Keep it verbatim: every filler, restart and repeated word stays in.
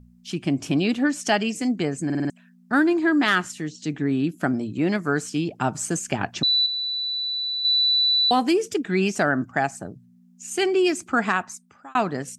She continued her studies in business, earning her master's degree from the University of Saskatchewan. While these degrees are impressive, Cindy is perhaps proudest